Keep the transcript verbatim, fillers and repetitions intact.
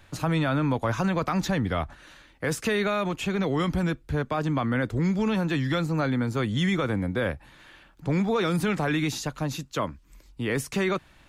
삼 위냐는 뭐 거의 하늘과 땅 차이입니다. 에스케이가 뭐 최근에 오 연패 늪에 빠진 반면에 동부는 현재 육 연승 달리면서 이 위가 됐는데 동부가 연승을 달리기 시작한 시점, 이 에스케이가